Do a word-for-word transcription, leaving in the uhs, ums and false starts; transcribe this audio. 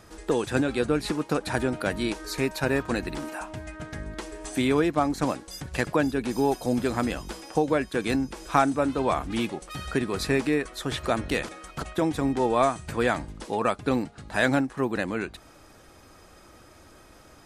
또 저녁 여덟 시부터 자정까지 세 차례 보내드립니다. 브이오에이 방송은 객관적이고 공정하며 포괄적인 한반도와 미국 그리고 세계 소식과 함께 각종 정보와 교양, 오락 등 다양한 프로그램을